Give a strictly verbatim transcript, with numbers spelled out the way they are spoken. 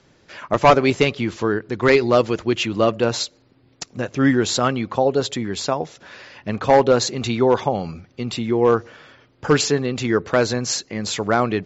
Our Father, we thank you for the great love with which you loved us, that through your Son you called us to yourself and called us into your home, into your person, into your presence, and surrounded